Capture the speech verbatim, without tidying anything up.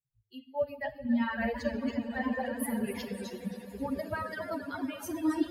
ഇപ്പോൾ ഇത് ഞായറാഴ്ച സംരക്ഷിച്ചു. കൂടുതൽ വാർത്തകൾക്കും അപ്ഡേറ്റ്സുമായി